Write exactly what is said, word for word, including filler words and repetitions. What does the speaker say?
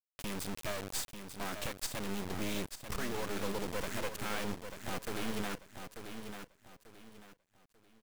cans and kegs. Uh, kegs tend to need to be pre-ordered a little bit ahead of time uh, for the unit.